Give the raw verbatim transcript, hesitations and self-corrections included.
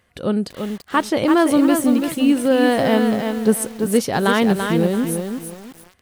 und, und hatte immer hatte so ein bisschen immer so die Krise, Krise ähm, des, des sich alleine fühlens.